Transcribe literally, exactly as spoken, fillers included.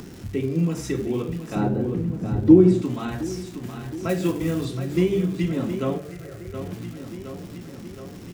tem uma cebola picada, dois tomates, mais ou menos meio pimentão,